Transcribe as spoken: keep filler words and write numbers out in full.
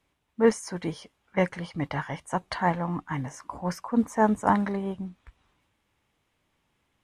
Willst du dich wirklich mit der Rechtsabteilung eines Großkonzerns anlegen?